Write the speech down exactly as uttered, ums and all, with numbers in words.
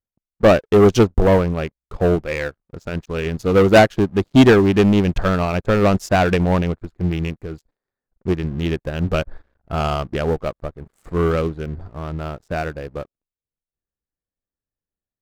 but it was just blowing like cold air, essentially. And so there was actually the heater we didn't even turn on. I turned it on Saturday morning, which was convenient because we didn't need it then. But uh, yeah, I woke up fucking frozen on uh, Saturday. But